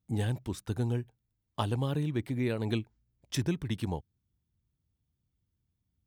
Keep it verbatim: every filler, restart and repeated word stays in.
ഞാൻ പുസ്തകങ്ങൾ അലമാരയിൽ വെക്കുകയാണെങ്കിൽ ചിതൽ പിടിക്കുമോ?